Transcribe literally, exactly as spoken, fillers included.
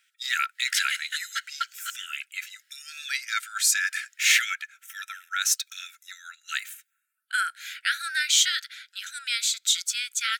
Yeah, exactly. You would be fine if you only ever said should for the rest of your life. 嗯，然后呢 should 你后面是直接加